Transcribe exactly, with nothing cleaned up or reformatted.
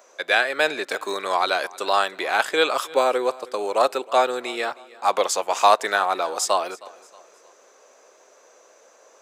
دائما لتكونوا على اطلاع بآخر الأخبار والتطورات القانونية عبر صفحاتنا على وسائل التواصل.